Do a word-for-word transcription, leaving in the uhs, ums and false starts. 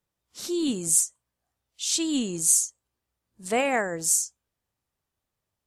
he's, she's, theirs.